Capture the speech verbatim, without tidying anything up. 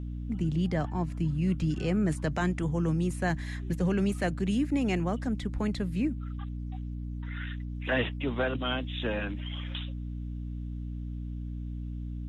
The leader of the U D M, Mister Bantu Holomisa. Mister Holomisa, good evening and welcome to Point of View. Thank you very much. Um,